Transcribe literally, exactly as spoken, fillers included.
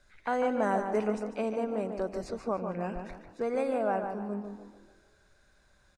Además de los elementos de su fórmula, suele llevar como